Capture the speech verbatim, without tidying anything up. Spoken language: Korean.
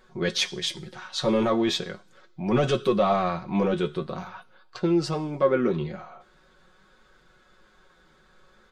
외치고 있습니다. 선언하고 있어요. 무너졌도다, 무너졌도다. 큰 성 바벨론이여.